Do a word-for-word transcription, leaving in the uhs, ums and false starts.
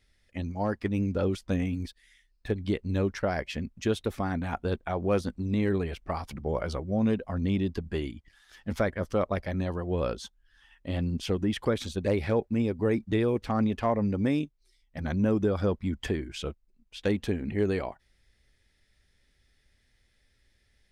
and marketing those things to get no traction, just to find out that I wasn't nearly as profitable as I wanted or needed to be. In fact, I felt like I never was. And so these questions today helped me a great deal. Tanya taught them to me, and I know they'll help you too. So stay tuned. Here they are.